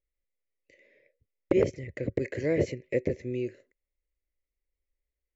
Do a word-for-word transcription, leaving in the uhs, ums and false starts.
Песня «Как прекрасен этот мир».